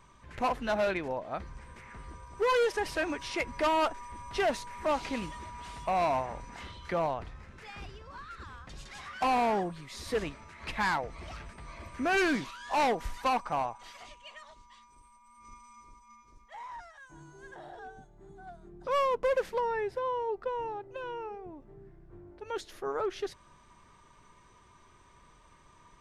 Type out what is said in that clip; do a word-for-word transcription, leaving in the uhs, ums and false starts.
Apart from the holy water, why is there so much shit? God, just fucking. Oh God. Oh, you silly cow. Move! Oh, fuck off. Oh, butterflies! Oh God, no! The most ferocious